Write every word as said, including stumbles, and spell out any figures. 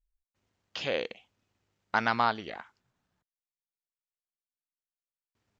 K. Animalia.